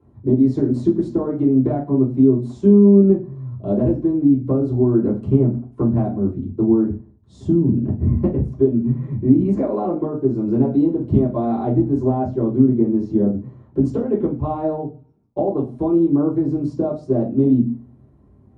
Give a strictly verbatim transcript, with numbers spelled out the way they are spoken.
maybe a certain superstar getting back on the field soon. Uh, that has been the buzzword of camp from Pat Murphy, the word soon. It's been, he's got a lot of Murphisms, and at the end of camp, I, I did this last year, I'll do it again this year. I've been starting to compile all the funny Murphism stuffs that maybe